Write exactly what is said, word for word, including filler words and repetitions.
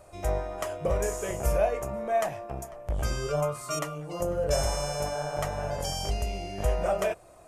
But if they take me, you don't see what I see. Now let